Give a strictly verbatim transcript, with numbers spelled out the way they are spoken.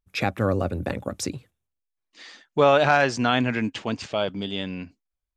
Chapter eleven bankruptcy? Well, it has nine hundred twenty-five million